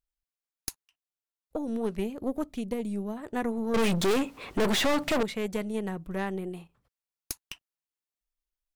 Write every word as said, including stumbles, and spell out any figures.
umuthi gugutinda riua na ruhuho ruingi na gucoke gucenjanie na mbura nene.